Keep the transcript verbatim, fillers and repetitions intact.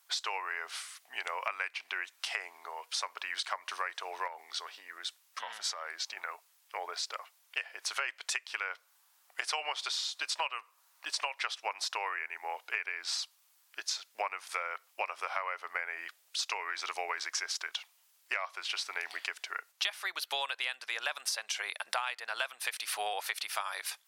a story of, you know, a legendary king or somebody who's come to right all wrongs, or he was prophesized, mm. you know, all this stuff. Yeah, it's a very particular. It's almost a. It's not a. It's not just one story anymore. It is. It's one of the one of the however many stories that have always existed. Yartha's just the name we give to it. Geoffrey was born at the end of the eleventh century and died in eleven fifty-four or fifty-five.